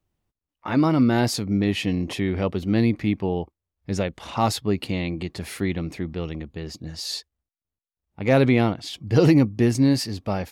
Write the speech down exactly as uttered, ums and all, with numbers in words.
I'm on a massive mission to help as many people as I possibly can get to freedom through building a business. I got to be honest, building a business is by